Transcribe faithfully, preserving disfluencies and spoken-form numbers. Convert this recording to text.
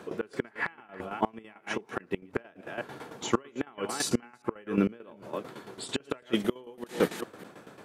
that's going to have on the actual printing bed. So right now it's smack right in the middle. Let's just actually go over to